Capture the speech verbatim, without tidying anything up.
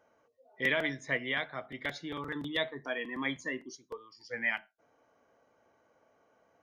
Erabiltzaileak aplikazio horren bilaketaren emaitza ikusiko du zuzenean.